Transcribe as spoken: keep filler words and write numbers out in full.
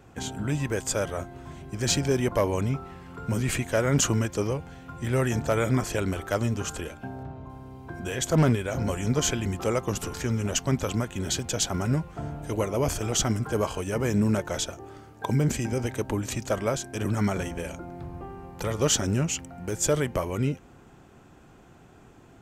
Luigi Becerra y Desiderio Pavoni modificarán su método y lo orientarán hacia el mercado industrial. De esta manera, Moriondo se limitó a la construcción de unas cuantas máquinas hechas a mano que guardaba celosamente bajo llave en una casa, convencido de que publicitarlas era una mala idea. Tras dos años, Becerra y Pavoni